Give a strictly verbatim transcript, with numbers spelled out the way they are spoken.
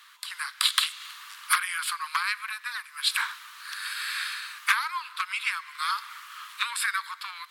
危機、あるいはその前触れでありました。アーロンとミリアムがモーセのことを